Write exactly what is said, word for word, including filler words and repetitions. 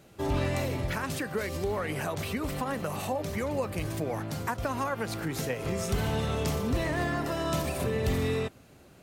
Pastor Greg Laurie helps you find the hope you're looking for at the Harvest Crusade.